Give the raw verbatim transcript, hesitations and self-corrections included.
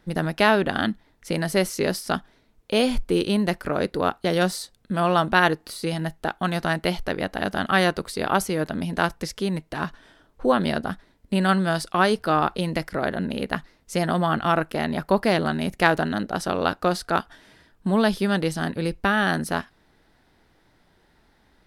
mitä me käydään siinä sessiossa, ehtii integroitua, ja jos me ollaan päädytty siihen, että on jotain tehtäviä tai jotain ajatuksia, asioita, mihin tarvitsisi kiinnittää huomiota, niin on myös aikaa integroida niitä siihen omaan arkeen ja kokeilla niitä käytännön tasolla, koska mulle human design ylipäänsä